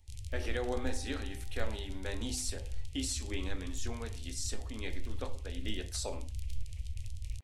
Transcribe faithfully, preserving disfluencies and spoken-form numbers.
Agraw Amaziɣ yefka i yiman-is iswi amenzu ad yessaki agdud aqbayli yeṭṭsen.